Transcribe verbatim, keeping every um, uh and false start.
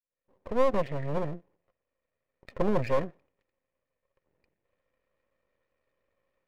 Comment j'ai rien là? Comment j'ai?